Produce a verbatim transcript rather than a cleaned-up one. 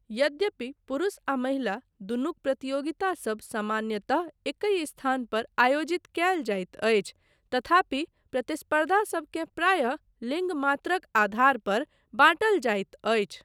यद्यपि पुरुष आ महिला दुनूक प्रतियोगितासब सामान्यतः एकहि स्थान पर आयोजित कयल जाइत अछि, तथापि प्रतिस्पर्धासबकेँ प्रायः लिङ्ग मात्रक आधार पर बाँटल जाइत अछि।